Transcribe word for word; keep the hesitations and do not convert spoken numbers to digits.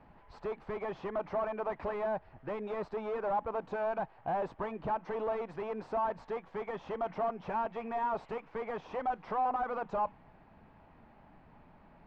Stick Figure, Shimmertrot into the clear. Then Yesteryear, they're up to the turn. Uh, Spring Country leads the inside. Stick Figure, Shimmertron charging now. Stick Figure, Shimmertron over the top.